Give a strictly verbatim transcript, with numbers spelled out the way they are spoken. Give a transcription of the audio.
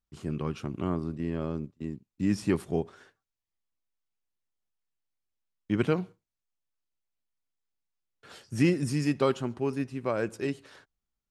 hier in Deutschland, ne? Also die, äh, die, die ist hier froh. Wie bitte? Sie, sie sieht Deutschland positiver als ich.